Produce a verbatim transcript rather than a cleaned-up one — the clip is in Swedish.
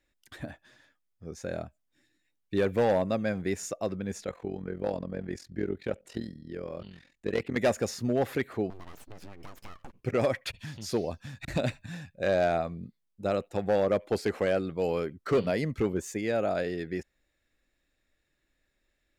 vad ska jag säga, vi är vana med en viss administration, vi är vana med en viss byråkrati och mm. det räcker med ganska små friktioner som är ganska upprört så. um, där att ta vara på sig själv och kunna improvisera i viss